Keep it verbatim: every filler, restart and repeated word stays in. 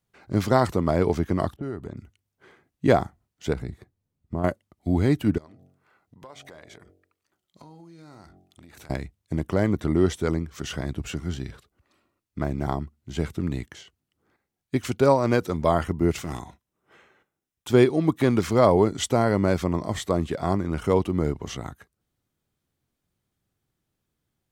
en vraagt aan mij of ik een acteur ben. Ja, zeg ik. Maar hoe heet u dan? Bas Keizer. Oh ja, liegt hij en een kleine teleurstelling verschijnt op zijn gezicht. Mijn naam zegt hem niks. Ik vertel Annette een waar gebeurd verhaal. Twee onbekende vrouwen staren mij van een afstandje aan in een grote meubelzaak.